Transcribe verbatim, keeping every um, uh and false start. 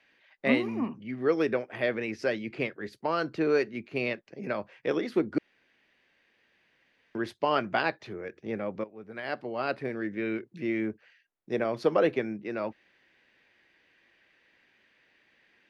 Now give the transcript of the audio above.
and Mm. you really don't have any say. You can't respond to it. You can't, you know, at least with Google, respond back to it, you know, but with an Apple iTunes review, view, you know, somebody can, you know,